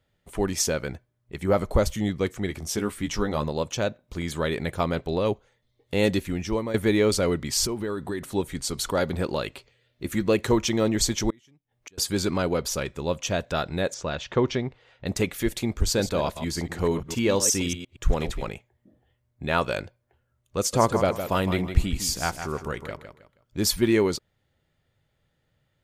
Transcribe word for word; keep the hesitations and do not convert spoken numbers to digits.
forty-seven. If you have a question you'd like for me to consider featuring on the Love Chat, please write it in a comment below. And if you enjoy my videos, I would be so very grateful if you'd subscribe and hit like. If you'd like coaching on your situation, just visit my website, thelovechat.net slash coaching, and take fifteen percent off using code T L C twenty twenty. Now then, let's talk about finding peace after a breakup. This video is